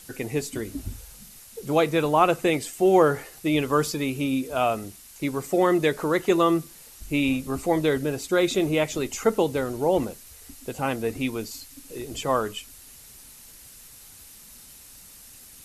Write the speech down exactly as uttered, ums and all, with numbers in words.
American history. Dwight did a lot of things for the university. He um, he reformed their curriculum. He reformed their administration. He actually tripled their enrollment the time that he was in charge.